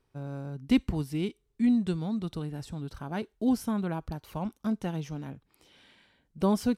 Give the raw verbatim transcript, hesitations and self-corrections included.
euh, déposer une demande d'autorisation de travail au sein de la plateforme interrégionale. Dans ce